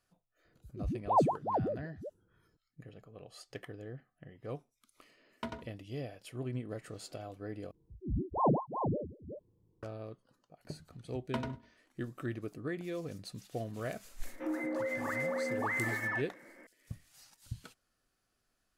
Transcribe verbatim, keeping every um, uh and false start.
Nothing else written on there. There's like a little sticker there. There you go. And yeah, it's a really neat retro styled radio. Uh, box comes open. You're greeted with the radio and some foam wrap. See what goodies we get.